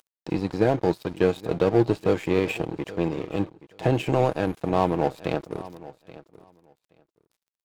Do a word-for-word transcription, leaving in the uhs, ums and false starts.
These examples suggest a double dissociation between the intentional and phenomenal stances.